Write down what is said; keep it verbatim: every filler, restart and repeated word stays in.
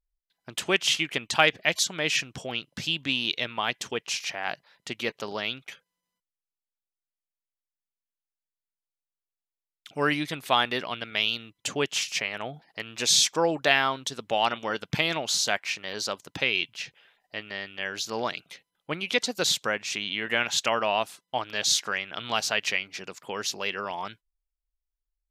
On Twitch, you can type exclamation point P B in my Twitch chat to get the link. Or you can find it on the main Twitch channel and just scroll down to the bottom where the panels section is of the page. And then there's the link. When you get to the spreadsheet, you're going to start off on this screen, unless I change it, of course, later on.